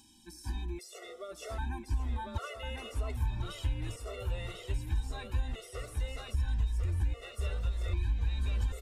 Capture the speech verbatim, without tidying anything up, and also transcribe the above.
the city. Trying to put my mind in, it's like finding this feeling. This feels like